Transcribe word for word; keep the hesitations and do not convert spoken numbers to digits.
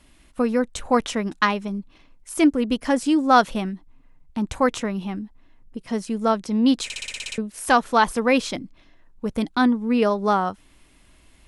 For you're torturing Ivan simply because you love him, and torturing him because you love Dmitri through self-laceration with an unreal love.